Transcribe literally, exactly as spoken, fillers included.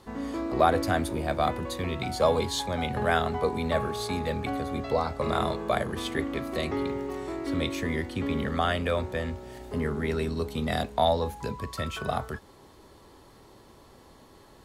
A lot of times we have opportunities always swimming around, but we never see them because we block them out by restrictive thinking. So make sure you're keeping your mind open and you're really looking at all of the potential opportunities.